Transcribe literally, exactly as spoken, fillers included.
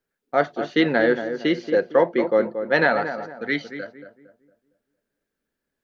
Astus sinna just sisse tropikond venelastest turiste.